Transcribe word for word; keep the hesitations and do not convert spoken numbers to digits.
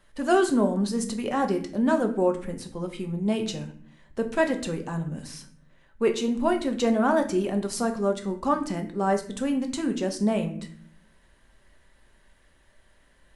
To those norms is to be added another broad principle of human nature, the predatory animus, which in point of generality and of psychological content lies between the two just named.